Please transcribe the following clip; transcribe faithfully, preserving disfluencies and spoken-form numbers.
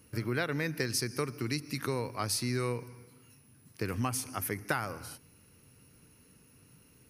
Particularmente el sector turístico ha sido de los más afectados.